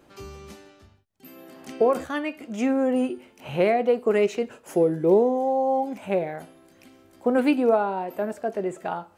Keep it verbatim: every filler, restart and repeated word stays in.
Organic jewelry hair decoration for long hair. このビデオは楽しかったですか？